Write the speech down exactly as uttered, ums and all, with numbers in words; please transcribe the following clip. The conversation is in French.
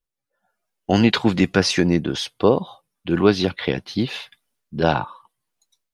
On y trouve des passionnés de sport, de loisirs créatifs, d'art.